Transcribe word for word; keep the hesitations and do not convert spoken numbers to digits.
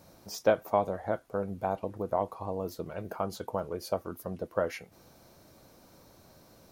Stepfather Hepburn battled with alcoholism and consequently suffered from depression.